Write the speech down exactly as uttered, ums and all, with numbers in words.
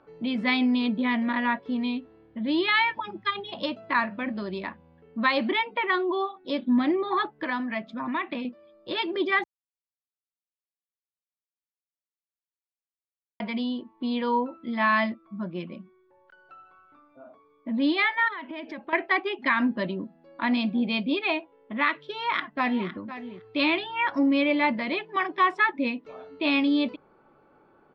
ડિઝાઇનને ધ્યાનમાં રાખીને રિયાએ મણકાને એક તાર પર દોર્યા. વાઇબ્રન્ટ રંગો એક મનમોહક ક્રમ રચવા માટે એકબીજા વાદળી, પીળો, લાલ વગેરે. રિયાના હાથે ચપળતાથી કામ કર્યું અને ધીરે ધીરે રાખીએ આકાર લીધો. તેણીએ ઉમેરેલા દરેક મણકા સાથે તેણીએ